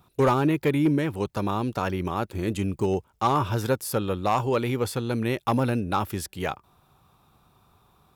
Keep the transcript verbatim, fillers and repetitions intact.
قرآن کریم میں وہ تمام تعلیمات ہیں جن کو آنحضرت صلی اللہ علیہ وسلم نے عملاً نافذ کیا۔